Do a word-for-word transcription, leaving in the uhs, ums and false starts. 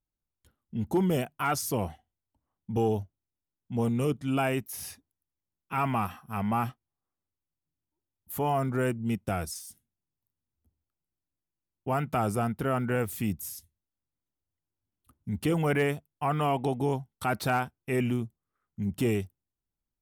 Nkume Aso bụ monolith ama ama four hundred meters one thousand three hundred feet nke nwere ọnụọgụgụ kacha elu nke